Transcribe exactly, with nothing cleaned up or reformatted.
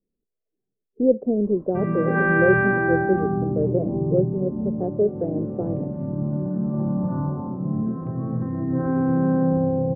He obtained his doctorate in low-temperature physics in Berlin, working with Professor Franz Simon.